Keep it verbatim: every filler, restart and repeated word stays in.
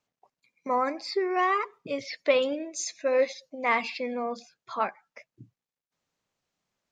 Montserrat is Spain's first national park.